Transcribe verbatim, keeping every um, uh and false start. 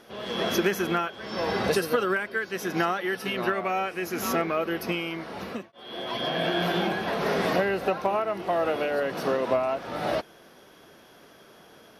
So this is not, this just is for the record, this is not your team's no. robot, this is some other team. There's the bottom part of Eric's robot.